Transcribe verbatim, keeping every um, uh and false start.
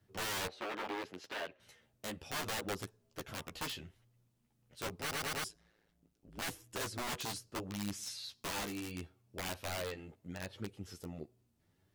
Uh, so we're going to do this instead. And part of that was the, the competition. So brothers, with as much as the Wii spotty Wi-Fi and matchmaking system